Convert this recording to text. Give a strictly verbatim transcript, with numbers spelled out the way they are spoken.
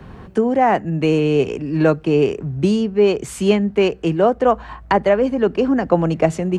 de lo que vive, siente el otro a través de lo que es una comunicación